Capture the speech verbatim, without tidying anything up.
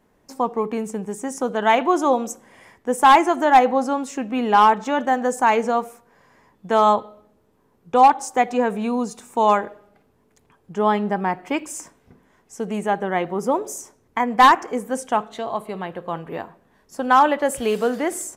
for protein synthesis. So, the ribosomes, the size of the ribosomes should be larger than the size of the dots that you have used for drawing the matrix. So, these are the ribosomes, and that is the structure of your mitochondria. So, now let us label this.